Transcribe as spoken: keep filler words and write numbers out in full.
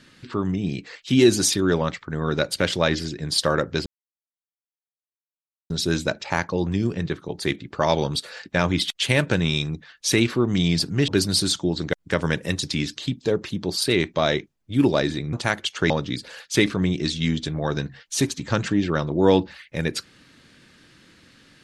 For me, he is a serial entrepreneur that specializes in startup business. Businesses that tackle new and difficult safety problems. Now he's championing Safer Me's mission. Businesses, schools, and government entities keep their people safe by utilizing contact technologies. Safer Me is used in more than sixty countries around the world, and it's